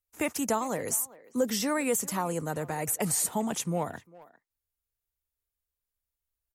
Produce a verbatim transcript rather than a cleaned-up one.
fifty dollars, luxurious Italian leather bags, and so much more.